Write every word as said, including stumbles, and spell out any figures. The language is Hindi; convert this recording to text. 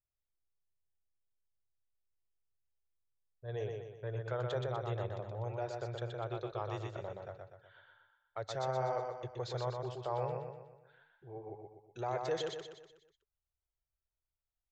नहीं नहीं नहीं नहीं, करमचंद गांधी नाम था, मोहनदास करमचंद गांधी तो गांधी जी का नाम था। अच्छा, एक क्वेश्चन और पूछता हूँ। वो लार्जेस्ट